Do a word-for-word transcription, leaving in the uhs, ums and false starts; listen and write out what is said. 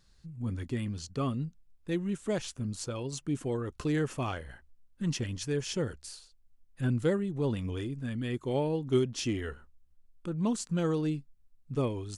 When the game is done, they refresh themselves before a clear fire and change their shirts, and very willingly they make all good cheer, but most merrily those